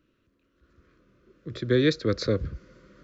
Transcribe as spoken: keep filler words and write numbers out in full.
у тебя есть ватсап